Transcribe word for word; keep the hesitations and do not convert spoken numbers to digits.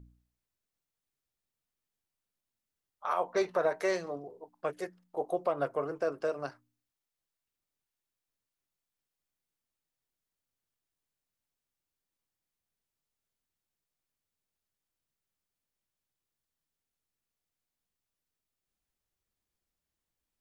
Ah, ok, ¿para qué? ¿Para qué ocupan la corriente alterna?